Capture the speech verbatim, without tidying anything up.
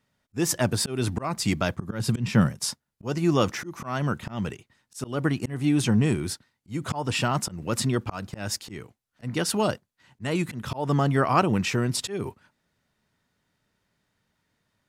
This episode is brought to you by Progressive Insurance. Whether you love true crime or comedy, celebrity interviews or news, you call the shots on what's in your podcast queue. And guess what? Now you can call them on your auto insurance too.